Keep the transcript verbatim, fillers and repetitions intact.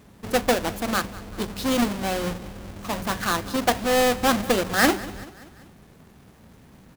จะเปิดรับสมัครอีกที่หนึ่งในของสาขาที่ประเทศฝรั่งเศสมั้ง